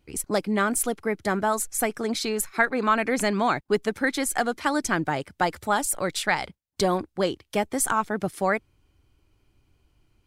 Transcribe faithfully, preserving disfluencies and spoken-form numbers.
like non-slip grip dumbbells, cycling shoes, heart rate monitors, and more with the purchase of a Peloton bike, Bike Plus, or Tread. Don't wait. Get this offer before it